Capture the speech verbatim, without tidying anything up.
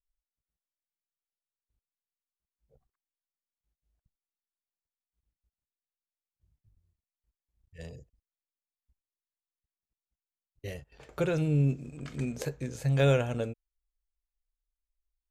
예. 예. 그런 세- 생각을 하는